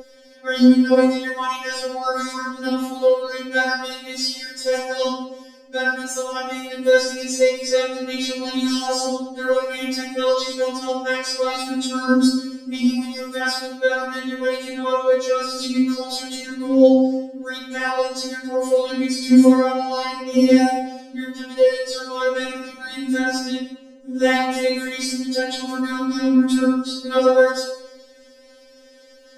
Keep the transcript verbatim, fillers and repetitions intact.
Are you knowing that your money doesn't work short enough locally? Betterment is here to help. Betterment's the lending, investing, and savings app that makes your money hustle. Their automated technology built to help maximize returns. Meaning when you invest with Betterment, your money can auto-adjust as you get closer to your goal. Rebalance your portfolio gets too far out of line. Yeah, your dividends are automatically reinvested. That can increase the potential for compound returns. In other words,